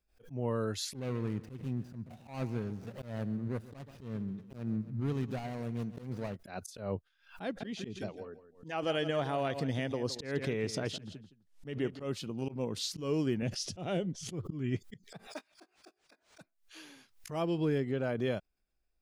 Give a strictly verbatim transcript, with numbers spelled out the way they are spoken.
more slowly, taking some pauses and reflection and really dialing in things like that. So I appreciate, I appreciate that, that word. word. Now that I know how I can handle a staircase, I should maybe approach it a little more slowly next time. Slowly. Probably a good idea.